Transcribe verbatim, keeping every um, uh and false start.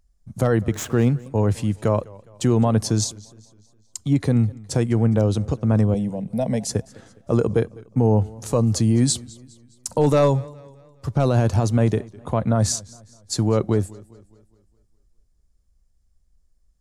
very big screen, or if you've got dual monitors, you can take your windows and put them anywhere you want, and that makes it a little bit more fun to use. Although Propellerhead has made it quite nice to work with.